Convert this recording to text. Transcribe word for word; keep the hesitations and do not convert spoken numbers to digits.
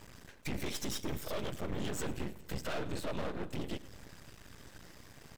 wie wichtig ihm Freunde und Familie sind, wie, wie, wie, wie, wie